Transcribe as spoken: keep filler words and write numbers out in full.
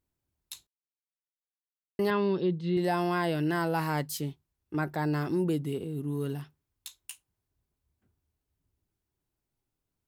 Anyanwụ ejirila nwayọọ na-alaghachi maka na mgbede eruola.